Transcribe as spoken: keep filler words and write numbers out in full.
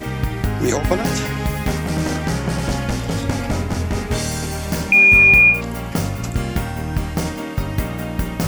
We open it.